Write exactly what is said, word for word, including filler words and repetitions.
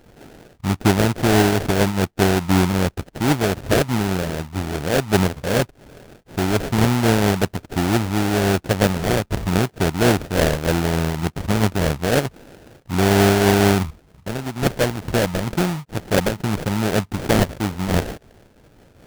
מכיוון שיש היום את דיוני התקציב, ואחד מהגזירות במרכאות שישנים בתקציב היא כוונה התוכנית שעוד לא אושרה, אבל מתוכננת לעבור בוא נגיד מס על רווחי הבנקים, שהבנקים ישלמו עוד תשעה אחוז מס